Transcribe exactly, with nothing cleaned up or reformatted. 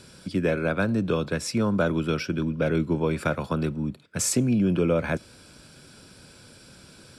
که در روند دادرسی آن برگزار شده بود برای گواهی فراخوانده بود و سه میلیون دلار